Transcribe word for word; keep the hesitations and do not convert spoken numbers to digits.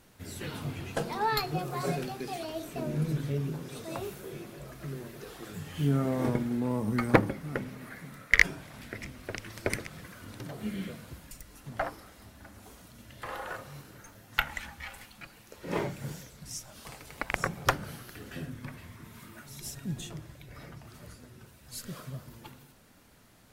Ya Allah ya. Sıkıntı. Sıkıntı.